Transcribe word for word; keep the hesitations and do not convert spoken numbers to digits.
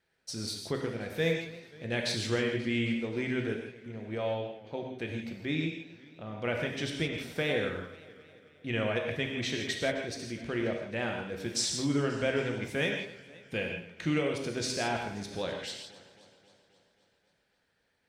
This is quicker than I think, and X is ready to be the leader that, you know, we all hope that he could be. Uh, but I think just being fair, you know, I, I think we should expect this to be pretty up and down. And if it's smoother and better than we think, then kudos to this staff and these players.